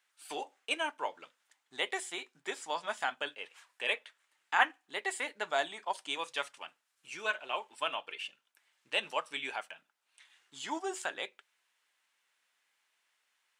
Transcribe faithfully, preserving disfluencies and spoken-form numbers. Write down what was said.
So in our problem, let us say this was my sample array, correct? And let us say the value of k was just one. You are allowed one operation. Then what will you have done? You will select